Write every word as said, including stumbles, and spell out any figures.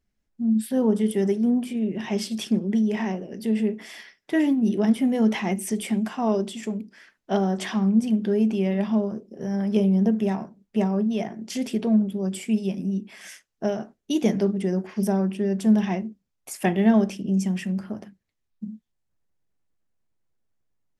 嗯，所以我就觉得英剧还是挺厉害的，就是就是你完全没有台词，全靠这种呃场景堆叠，然后呃演员的表表演、肢体动作去演绎，呃一点都不觉得枯燥，我觉得真的还反正让我挺印象深刻的。